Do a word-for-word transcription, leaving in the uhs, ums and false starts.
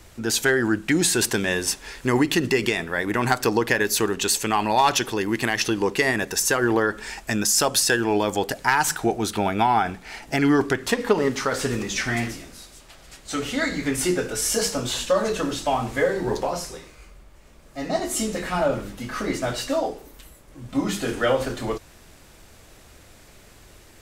this very reduced system is, you know, we can dig in, right? We don't have to look at it sort of just phenomenologically. We can actually look in at the cellular and the subcellular level to ask what was going on. And we were particularly interested in these transients. So here you can see that the system started to respond very robustly. And then it seemed to kind of decrease. Now it's still boosted relative to what